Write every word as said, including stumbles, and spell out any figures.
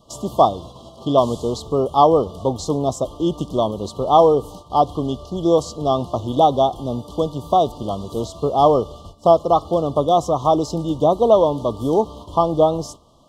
sixty-five kilometers per hour. Bagsong nasa eighty kilometers per hour at kumikilos ng pahilaga ng twenty-five kilometers per hour. Sa track po ng Pag-asa, halos hindi gagalaw ang bagyo hanggang